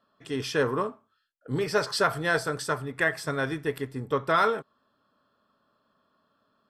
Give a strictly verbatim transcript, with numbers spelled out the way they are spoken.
και η Chevron. Μη σας ξαφνιάσαν ξαφνικά ξαναδείτε και την Total.